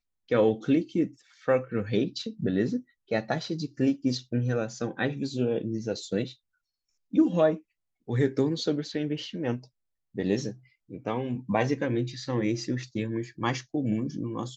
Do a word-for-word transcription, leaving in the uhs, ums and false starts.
que é o click-through rate, beleza? Que é a taxa de cliques em relação às visualizações, e o R O I, o retorno sobre o seu investimento, beleza? Então, basicamente, são esses os termos mais comuns no nosso